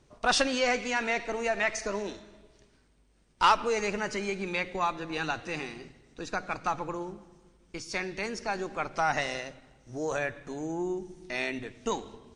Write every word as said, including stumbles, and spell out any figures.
प्रश्न ये है कि यहाँ मैक करूं या मैक्स करूं। आपको ये देखना चाहिए कि मैक को आप जब यहाँ लाते हैं तो इसका कर्ता पकड़ू। इस सेंटेंस का जो कर्ता है वो है टू एंड टू।